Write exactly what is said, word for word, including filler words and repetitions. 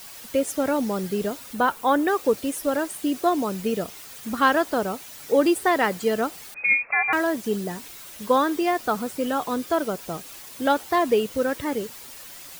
କୋଟେଶ୍ୱର ମନ୍ଦିର ବା ଅନ୍ନକୋଟୀଶ୍ୱର ଶିବ ମନ୍ଦିର ଭାରତର ଓଡ଼ିଶା ରାଜ୍ୟର ଢେଙ୍କାନାଳ ଜିଲ୍ଲା ଗଅଁଦିଆ ତହସିଲ ଅନ୍ତର୍ଗତ ଲତାଦେଇପୁର ଠାରେ